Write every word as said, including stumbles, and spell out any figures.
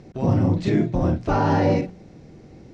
one oh two point five